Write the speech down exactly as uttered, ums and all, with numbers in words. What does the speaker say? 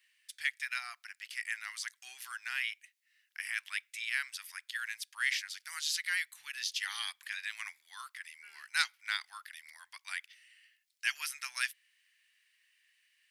picked it up, and it became, and I was like, overnight, I had like D Ms of like, you're an inspiration. I was like, no, it's just a guy who quit his job because I didn't want to work anymore. Mm. Not not work anymore, but like, that wasn't the life.